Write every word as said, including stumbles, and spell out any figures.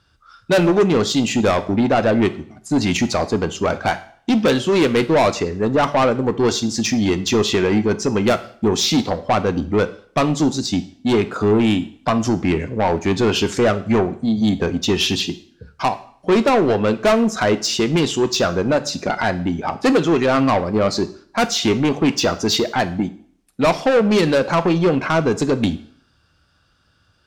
那如果你有兴趣的，鼓励大家阅读，自己去找这本书来看。一本书也没多少钱，人家花了那么多心思去研究，写了一个这么样有系统化的理论，帮助自己也可以帮助别人。哇，我觉得这个是非常有意义的一件事情。好，回到我们刚才前面所讲的那几个案例哈，这本书我觉得很好玩的地方是，它前面会讲这些案例，然后后面呢，他会用他的这个理